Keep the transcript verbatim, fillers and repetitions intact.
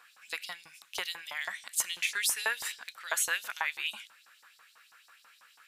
that can get in there. It's an intrusive, aggressive ivy.